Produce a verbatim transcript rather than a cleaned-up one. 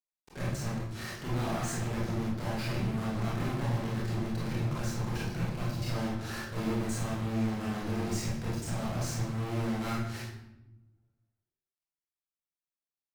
Pensando, другая советую также именно придумали какие-то прекрасно хочет проплатить его, появится самую на дороге перца основную на